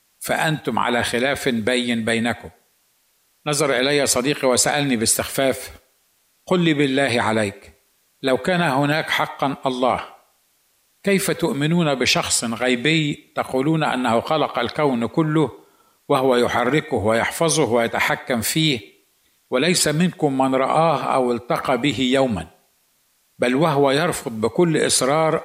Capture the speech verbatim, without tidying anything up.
فأنتم على خلاف بين بينكم. نظر إلي صديقي وسألني باستخفاف: قل لي بالله عليك، لو كان هناك حقا الله، كيف تؤمنون بشخص غيبي تقولون أنه خلق الكون كله وهو يحركه ويحفظه ويتحكم فيه، وليس منكم من رآه أو التقى به يوما، بل وهو يرفض بكل إصرار